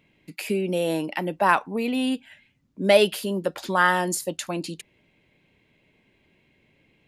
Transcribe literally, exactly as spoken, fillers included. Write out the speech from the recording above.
cocooning and about really making the plans for twenty twenty.